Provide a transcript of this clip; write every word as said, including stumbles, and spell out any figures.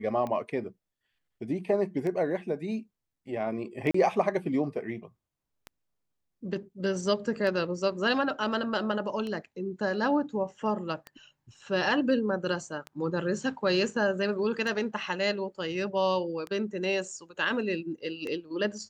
جماعه مع كده. فدي كانت بتبقى الرحله دي يعني هي احلى حاجه في اليوم تقريبا. بت- بالظبط كده، بالظبط زي ما انا ما انا ما انا بقول لك، انت لو اتوفر لك في قلب المدرسه مدرسه كويسه زي ما بيقولوا كده، بنت حلال وطيبه وبنت ناس، وبتعامل ال- ال- الولاد